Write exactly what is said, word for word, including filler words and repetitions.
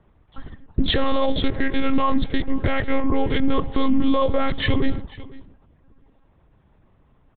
John also appeared in a non-speaking background role in the film Love Actually.